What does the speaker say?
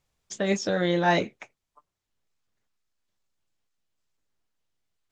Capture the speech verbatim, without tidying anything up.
So sorry. Like,